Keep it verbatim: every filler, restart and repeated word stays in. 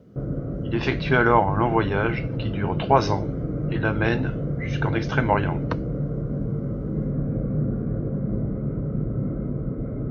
Il effectue alors un long voyage qui dure trois ans et l'amène jusqu'en Extrême-Orient.